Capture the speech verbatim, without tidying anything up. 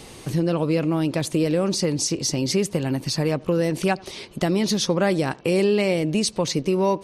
La acción del Gobierno en Castilla y León se, se insiste en la necesaria prudencia y también se subraya el eh, dispositivo